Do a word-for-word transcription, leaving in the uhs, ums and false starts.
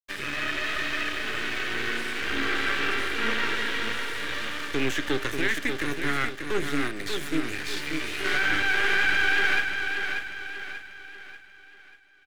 Το μουσικοκαθρέφτη κρατά ο Γιάννης Φίνιας.